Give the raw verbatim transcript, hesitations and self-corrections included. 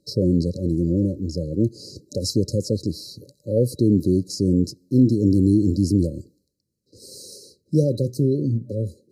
schon seit einigen Monaten sagen, dass wir tatsächlich auf dem Weg sind in die Endemie in diesem Jahr. Ja, dazu braucht